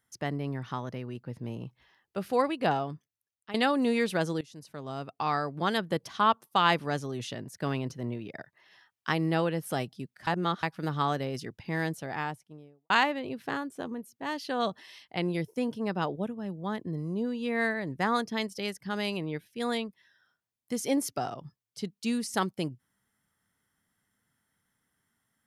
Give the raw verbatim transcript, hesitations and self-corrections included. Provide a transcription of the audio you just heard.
spending your holiday week with me. Before we go, I know New Year's resolutions for love are one of the top five resolutions going into the new year. I know what it's like. You come back from the holidays, your parents are asking you, why haven't you found someone special? And you're thinking about, what do I want in the new year? And Valentine's Day is coming, and you're feeling this inspo to do something